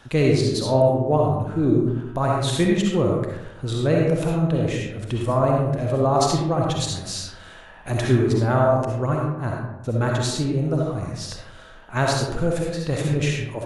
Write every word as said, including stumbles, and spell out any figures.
gazes on one who, by his finished work, has laid the foundation of divine and everlasting righteousness, and who is now at the right hand, the majesty in the highest, as the perfect definition of